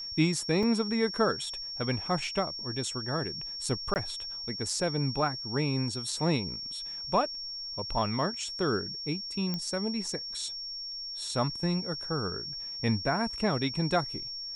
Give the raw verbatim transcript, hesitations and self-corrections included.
These things of the accursed have been hushed up or disregarded, suppressed like the seven black rains of slains. But upon March third, eighteen seventy-six, something occurred in Bath County, Kentucky,